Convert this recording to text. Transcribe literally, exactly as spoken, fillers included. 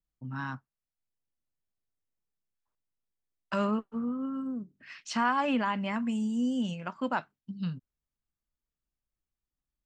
มากเออใช่ร้านเนี้ยมีแล้วคือแบบ